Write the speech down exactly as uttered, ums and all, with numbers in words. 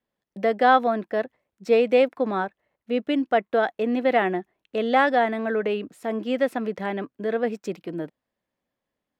ദഗാവോൻകർ, ജയ്ദേവ് കുമാർ, വിപിൻ പട്വ എന്നിവരാണ് എല്ലാ ഗാനങ്ങളുടെയും സംഗീതസംവിധാനം നിർവഹിച്ചിരിക്കുന്നത്.